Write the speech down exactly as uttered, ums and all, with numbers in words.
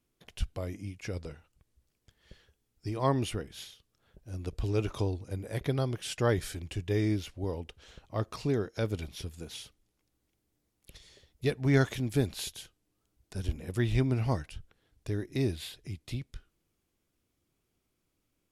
by each other. The arms race and the political and economic strife in today's world are clear evidence of this. Yet we are convinced that in every human heart there is a deep